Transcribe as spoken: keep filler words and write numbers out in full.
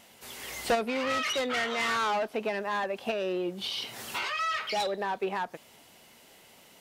So if you reached in there now to get him out of the cage, that would not be happening.